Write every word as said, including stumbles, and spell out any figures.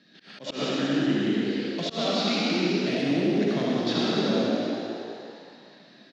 Og så selvfølgelig. Og så er der sket det, at nogen er kommet i tanke om,